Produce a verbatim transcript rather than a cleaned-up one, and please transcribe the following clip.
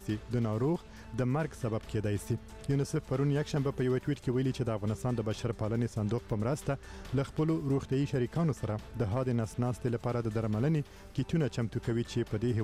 د ناروغ د مرګ سبب کېدای شي. یونیسف پرون یک شنبه په یو ټویټ کې ویلي چې د افغانستان د بشرپالنې صندوق په مرسته له خپلو روغتیايي شریکانو سره د هاد نس ناستې لپاره د درملنې کیټونه چمتو کوي چې په دې